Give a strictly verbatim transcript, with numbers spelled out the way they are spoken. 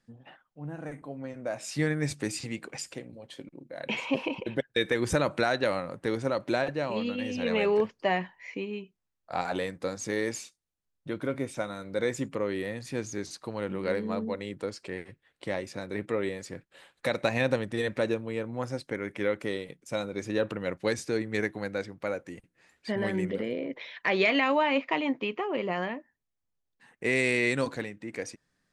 Una recomendación en específico. Es que hay muchos lugares. Depende, ¿te gusta la playa o no? ¿Te gusta la playa o no Sí, me necesariamente? gusta, sí. Vale, entonces yo creo que San Andrés y Providencia es es como los lugares más Mm, bonitos que, que hay, San Andrés y Providencia. Cartagena también tiene playas muy hermosas, pero creo que San Andrés sería el primer puesto y mi recomendación para ti. Es San muy lindo. Andrés. ¿Allá el agua es calientita o helada? Eh, no, calientica, sí.